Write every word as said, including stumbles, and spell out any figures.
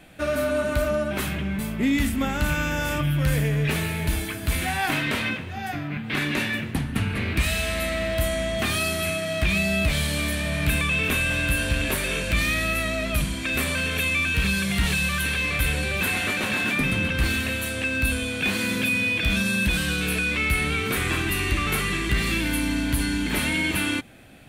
He's my friend. Yeah, yeah.